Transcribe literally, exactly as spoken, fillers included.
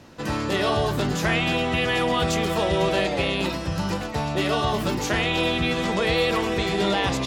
The orphan train, they may want you for their game. The orphan train, either way, don't be the last